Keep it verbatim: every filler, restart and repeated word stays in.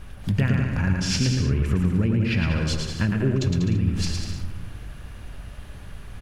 damp and slippery from rain showers and autumn leaves.